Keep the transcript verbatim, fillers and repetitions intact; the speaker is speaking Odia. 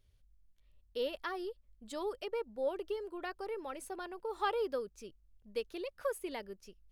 ଏ ଆଇ ଯୋଉ ଏବେ ବୋର୍ଡ ଗେମ୍‌ଗୁଡ଼ାକରେ ମଣିଷମାନଙ୍କୁ ହରେଇ ଦଉଚି, ଦେଖିଲେ ଖୁସି ଲାଗୁଚି ।